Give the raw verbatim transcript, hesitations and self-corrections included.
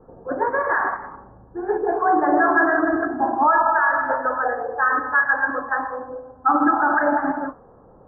हो जाएगा ना। फिर देखो येलो कलर में तो बहुत सारे येलो कलर है, चांद का कलर होता है, हम जो कपड़े पहनते